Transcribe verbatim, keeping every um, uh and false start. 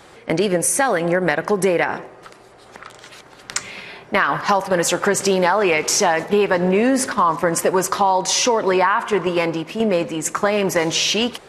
and even selling your medical data. Now, Health Minister Christine Elliott uh, gave a news conference that was called shortly after the N D P made these claims, and she